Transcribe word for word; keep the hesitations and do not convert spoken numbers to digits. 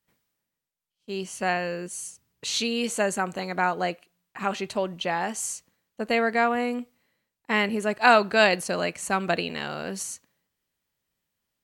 he says, she says something about like how she told Jess that they were going. And he's like, oh, good. So like somebody knows.